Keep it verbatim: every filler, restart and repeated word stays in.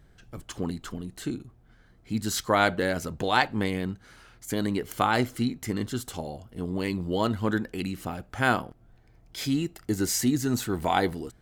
of twenty twenty-two. He's described as a black man standing at five feet ten inches tall and weighing one hundred eighty-five pounds. Keith is a seasoned survivalist